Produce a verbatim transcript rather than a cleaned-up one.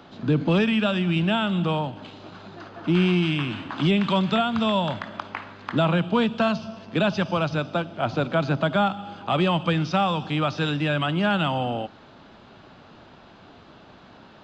de poder ir adivinando y, y encontrando las respuestas. Gracias por acertar, acercarse hasta acá. Habíamos pensado que iba a ser el día de mañana o...